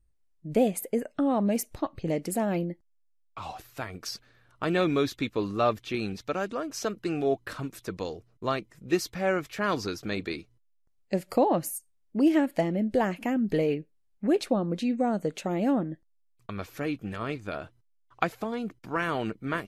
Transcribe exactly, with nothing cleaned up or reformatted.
This is our most popular design. Oh, thanks. I know most people love jeans, but I'd like something more comfortable, like this pair of trousers, maybe. Of course. We have them in black and blue. Which one would you rather try on? I'm afraid neither. I find brown matches